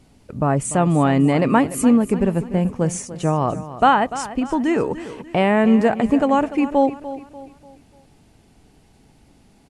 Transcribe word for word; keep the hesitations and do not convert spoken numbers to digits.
by someone, and it might seem like a bit of a thankless job, but people do. And I think a lot of people